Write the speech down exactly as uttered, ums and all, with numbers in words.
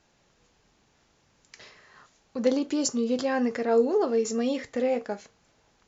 удали песню юлианны карауловой из моих треков